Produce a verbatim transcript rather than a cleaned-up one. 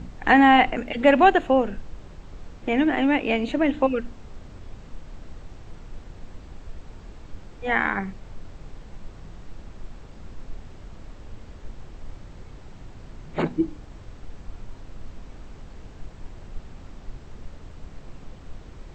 انا الجربوع ده فار، يعني لون ألوان- يعني شبه الفار. يا